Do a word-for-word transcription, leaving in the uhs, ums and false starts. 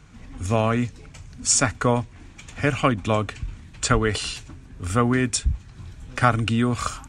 ddoe, seco, hirhoedlog, tywyll, fywyd, carnguwch,